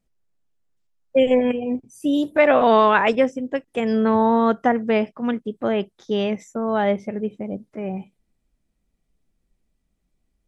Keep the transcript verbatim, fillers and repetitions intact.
Eh, sí, pero ay, yo siento que no, tal vez como el tipo de queso ha de ser diferente.